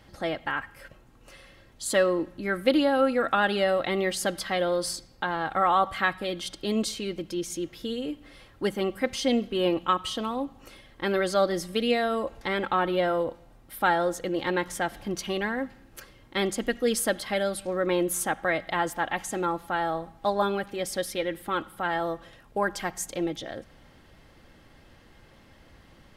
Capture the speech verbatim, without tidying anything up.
play it back. So your video, your audio, and your subtitles uh, are all packaged into the D C P, with encryption being optional, and the result is video and audio files in the M X F container, and typically subtitles will remain separate as that X M L file, along with the associated font file or text images.